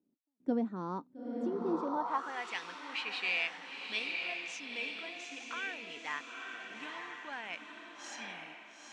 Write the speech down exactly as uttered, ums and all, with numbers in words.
各位好，今天熊猫太后要讲的故事是《没关系没关系二》里的妖怪喜